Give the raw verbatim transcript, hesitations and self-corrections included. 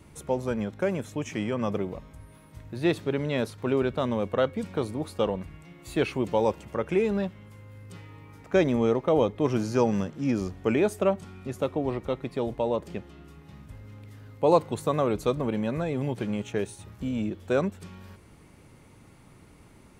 сползанию ткани в случае ее надрыва. Здесь применяется полиуретановая пропитка с двух сторон. Все швы палатки проклеены. Тканевые рукава тоже сделаны из полиэстера, из такого же, как и тело палатки. Палатка устанавливается одновременно, и внутренняя часть, и тент.